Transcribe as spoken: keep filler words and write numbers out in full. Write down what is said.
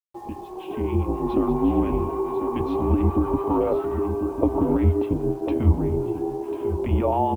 Its chains are ruined, its labor for us a grating to beyond.